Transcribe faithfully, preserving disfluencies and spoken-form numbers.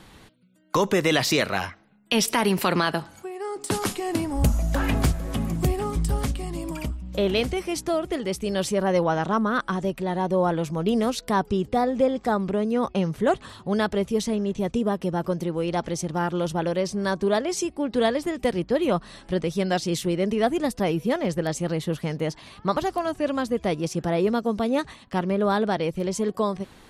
Cope de la Sierra. Estar informado. El ente gestor del destino Sierra de Guadarrama ha declarado a Los Molinos capital del Cambroño en flor, una preciosa iniciativa que va a contribuir a preservar los valores naturales y culturales del territorio, protegiendo así su identidad y las tradiciones de la sierra y sus gentes. Vamos a conocer más detalles y para ello me acompaña Carmelo Álvarez. Él es el concejal